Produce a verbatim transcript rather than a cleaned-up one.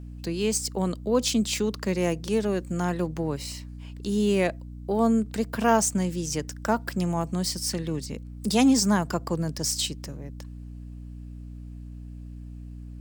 то есть он очень чутко реагирует на любовь. И он прекрасно видит, как к нему относятся люди. Я не знаю, как он это считывает.